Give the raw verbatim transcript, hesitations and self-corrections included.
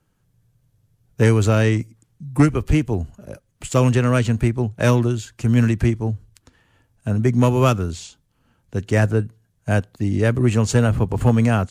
There was a group of people, Stolen Generation people, elders, community people, and a big mob of others that gathered at the Aboriginal Centre for Performing Arts